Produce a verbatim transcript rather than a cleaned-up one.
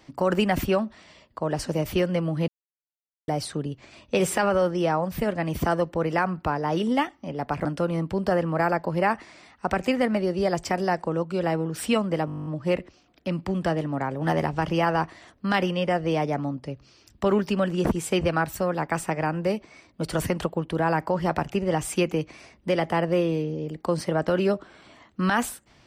coordinación con la Asociación de Mujeres de la Esuri. El sábado día once, organizado por el AMPA La Isla, en la Parroquia Antonio en Punta del Moral, acogerá a partir del mediodía la charla coloquio La evolución de la mujer en Punta del Moral, una de las barriadas marineras de Ayamonte. Por último, el dieciséis de marzo, la Casa Grande, nuestro centro cultural, acoge a partir de las siete de la tarde el Conservatorio Más